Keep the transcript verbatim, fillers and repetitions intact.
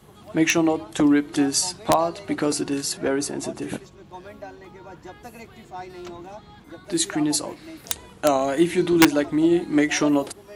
Make sure not to rip this part because it is very sensitive. This screen is out. Uh, if you do this like me, make sure not